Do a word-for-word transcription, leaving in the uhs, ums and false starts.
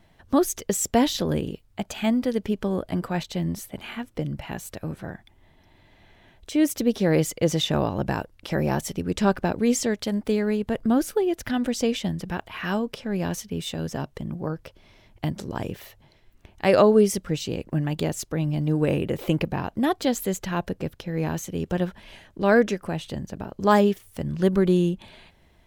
Most especially, attend to the people and questions that have been passed over. Choose to be Curious is a show all about curiosity. We talk about research and theory, but mostly it's conversations about how curiosity shows up in work and life. I always appreciate when my guests bring a new way to think about not just this topic of curiosity, but of larger questions about life and liberty.